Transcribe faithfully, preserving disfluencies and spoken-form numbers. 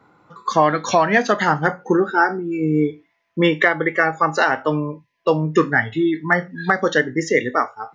ขอขออนุญาตสอบถามครับคุณลูกค้ามีมีการบริการความสะอาดตรงตรงจุดไหนที่ไม่ไม่พอใจเป็นพิเศษหรือเปล่าครับ